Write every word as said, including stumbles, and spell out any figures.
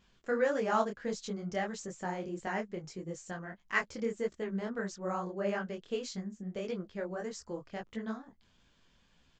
For really all the Christian Endeavor societies I've been to this summer acted as if their members were all away on vacations and they didn't care whether school kept or not.